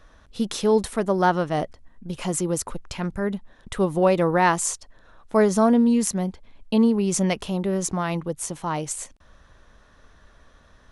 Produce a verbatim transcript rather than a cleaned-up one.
He killed for the love of it, because he was quick-tempered, to avoid arrest, for his own amusement. Any reason that came to his mind would suffice.